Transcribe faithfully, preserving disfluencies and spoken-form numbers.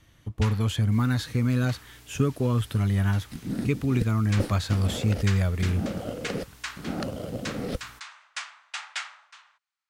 por dos hermanas gemelas sueco-australianas que publicaron el pasado siete de abril.